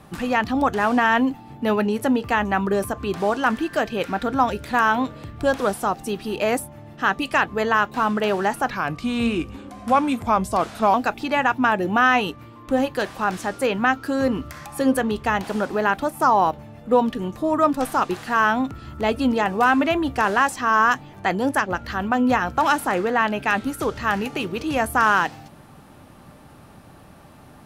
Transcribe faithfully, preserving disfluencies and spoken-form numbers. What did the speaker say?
พยานทั้งหมดแล้วนั้นในวันนี้จะมีการนำเรือสปีดโบ๊ทลำที่เกิดเหตุมาทดลองอีกครั้งเพื่อตรวจสอบ จี พี เอส หาพิกัดเวลาความเร็วและสถานที่ว่ามีความสอดคล้องกับที่ได้รับมาหรือไม่เพื่อให้เกิดความชัดเจนมากขึ้นซึ่งจะมีการกำหนดเวลาทดสอบรวมถึงผู้ร่วมทดสอบอีกครั้งและยืนยันว่าไม่ได้มีการล่าช้าแต่เนื่องจากหลักฐานบางอย่างต้องอาศัยเวลาในการพิสูจน์ทางนิติวิทยาศาสตร์